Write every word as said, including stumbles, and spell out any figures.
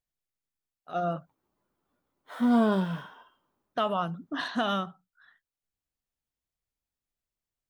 آه. طبعًا. آه.